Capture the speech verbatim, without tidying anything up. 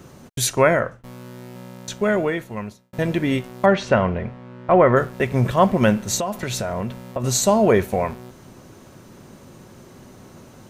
to square. Square waveforms tend to be harsh sounding. However, they can complement the softer sound of the saw waveform.